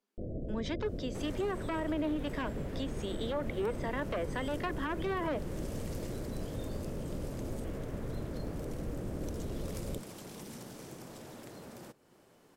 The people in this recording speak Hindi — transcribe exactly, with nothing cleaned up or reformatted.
मुझे तो किसी भी अखबार में नहीं दिखा कि सीईओ ढेर सारा पैसा लेकर भाग गया है।